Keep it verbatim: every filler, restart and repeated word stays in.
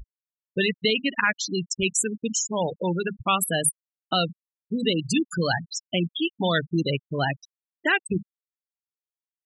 But if they could actually take some control over the process of who they do collect and keep more of who they collect, that could